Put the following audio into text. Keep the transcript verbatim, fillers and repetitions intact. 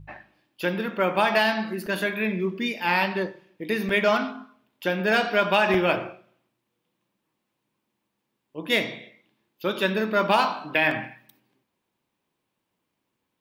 Chandraprabha Dam is constructed in U P and it is made on Chandraprabha River. Okay, so Chandraprabha Dam.